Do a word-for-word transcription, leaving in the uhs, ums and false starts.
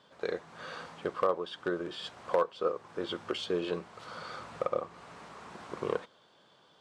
there. You'll probably screw these parts up. These are precision. Uh, you know,